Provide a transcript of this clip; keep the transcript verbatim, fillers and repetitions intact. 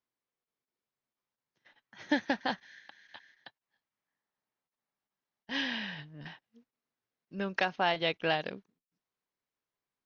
Nunca falla, claro.